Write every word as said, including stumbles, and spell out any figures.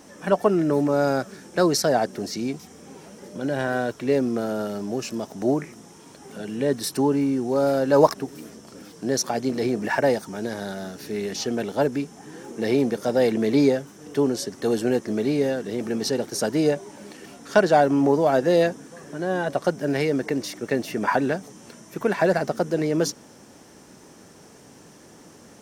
احنا قلنا انه ما لا وصاية على التونسيين، معناها كلام مش مقبول، لا دستوري ولا وقته. الناس قاعدين لاهين بالحرايق معناها في الشمال الغربي، لاهين بقضايا المالية في تونس، التوازنات المالية، لاهين بالمسائل الاقتصادية. خرج على الموضوع هذا أنا أعتقد أن هي ما كانتش ما كانتش في محلها. في كل الحالات أعتقد أن هي مس